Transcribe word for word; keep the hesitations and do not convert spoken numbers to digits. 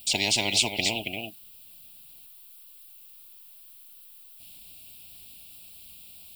Sería saber su opinión.